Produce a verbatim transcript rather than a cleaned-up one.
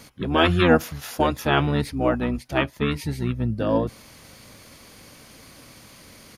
You might hear of font families more than typefaces, even though